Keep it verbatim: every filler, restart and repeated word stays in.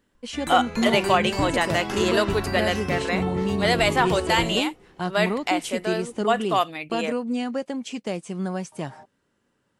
Recording हो जाता है कि ये लोग कुछ गलत कर रहे हैं, मतलब ऐसा होता नहीं है, बट ऐसे तो बहुत कॉमेडी है। Подробнее об этом читайте в новостях.